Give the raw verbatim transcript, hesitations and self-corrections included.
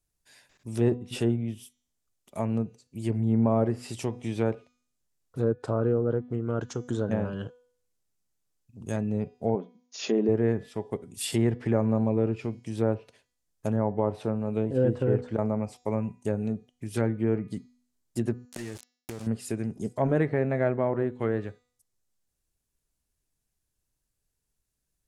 Ve şey yüz anlat ya, mimarisi çok güzel. Evet, tarih olarak mimari çok güzel Yani yani. yani o şeyleri soka- şehir planlamaları çok güzel. Hani o Barcelona'daki Evet, şehir evet. planlaması falan yani güzel gör gi- gidip de yaş- görmek istedim. Amerika yerine galiba orayı koyacağım.